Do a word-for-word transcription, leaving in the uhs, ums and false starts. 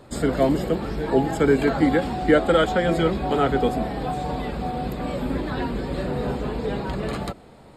Sırf almıştım. Oldukça lezzetliydi. Fiyatları aşağı yazıyorum. Bana afiyet olsun.